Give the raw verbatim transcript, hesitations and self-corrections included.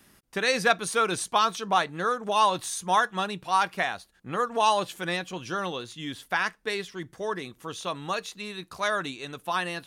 Today's episode is sponsored by NerdWallet's Smart Money Podcast. NerdWallet's financial journalists use fact-based reporting for some much-needed clarity in the finance